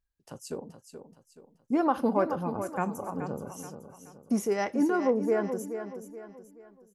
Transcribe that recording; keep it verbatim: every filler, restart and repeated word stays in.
Wir machen heute mal was ganz anderes. Diese Erinnerung während des